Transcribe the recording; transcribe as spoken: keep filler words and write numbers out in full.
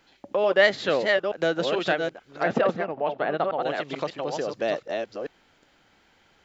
Oh, that show. The the show which I I said I was gonna watch, but I ended up not watching because people say it was bad.